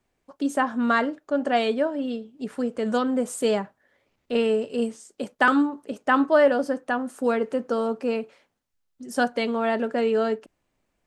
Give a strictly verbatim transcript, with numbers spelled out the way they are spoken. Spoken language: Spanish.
pisas mal contra ellos y, y fuiste donde sea. Eh, es, es tan, es tan poderoso, es tan fuerte todo que sostengo ahora lo que digo de